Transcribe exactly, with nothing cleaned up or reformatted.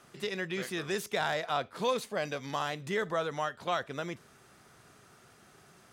To introduce Thank you to this guy, a close friend of mine, dear brother Mark Clark, and let me